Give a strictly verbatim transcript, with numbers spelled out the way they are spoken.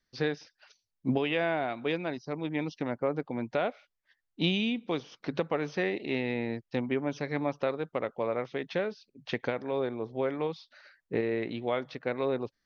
Entonces, voy a, voy a analizar muy bien los que me acabas de comentar. Y pues, ¿qué te parece? Eh, te envío un mensaje más tarde para cuadrar fechas, checar lo de los vuelos, eh, igual checar lo de los